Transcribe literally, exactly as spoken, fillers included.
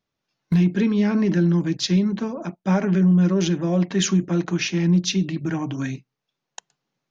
Nei primi anni del Novecento apparve numerose volte sui palcoscenici di Broadway.